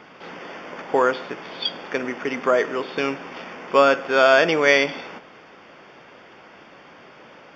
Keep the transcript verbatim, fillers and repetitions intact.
Of course, it's going to be pretty bright real soon. But uh, anyway,